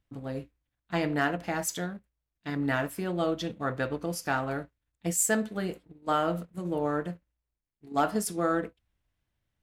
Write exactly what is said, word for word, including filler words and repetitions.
I am not a pastor. I am not a theologian or a biblical scholar. I simply love the Lord, love his word,